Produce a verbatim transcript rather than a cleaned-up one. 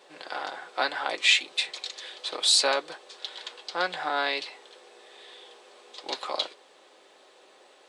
uh, unhide sheet. So sub unhide, we'll call it